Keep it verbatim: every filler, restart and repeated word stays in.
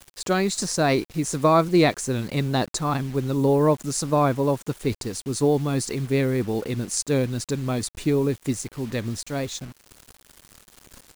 Strange to say, he survived the accident in that time when the law of the survival of the fittest was almost invariable in its sternest and most purely physical demonstration.